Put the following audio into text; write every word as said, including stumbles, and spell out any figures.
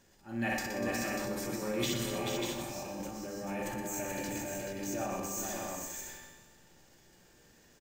a network, network configuration on the right hand side of the results.